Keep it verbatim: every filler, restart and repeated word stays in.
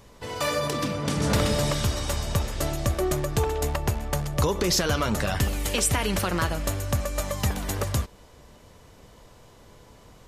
COPE Salamanca. Estar informado.